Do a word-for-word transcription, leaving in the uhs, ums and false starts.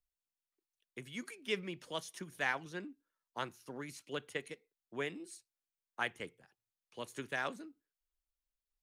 If you could give me plus two thousand on three split ticket wins, I'd take that. Plus two thousand?